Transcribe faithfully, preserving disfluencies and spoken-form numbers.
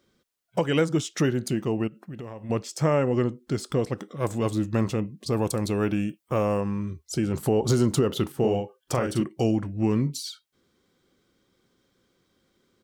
Okay, let's go straight into it because we, we don't have much time. We're going to discuss, like as we've mentioned several times already, um, season four, season two, episode four, titled Old Wounds.